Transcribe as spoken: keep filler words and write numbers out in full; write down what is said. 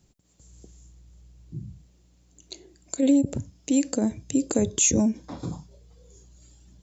клип пика пикачу